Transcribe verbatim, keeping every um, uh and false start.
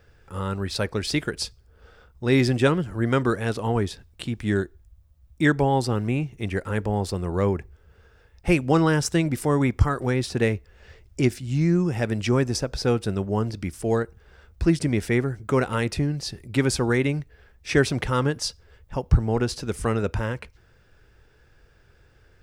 on Recycler Secrets. Ladies and gentlemen, remember, as always, keep your earballs on me and your eyeballs on the road. Hey, one last thing before we part ways today. If you have enjoyed this episode and the ones before it, please do me a favor. Go to iTunes, give us a rating, share some comments, help promote us to the front of the pack.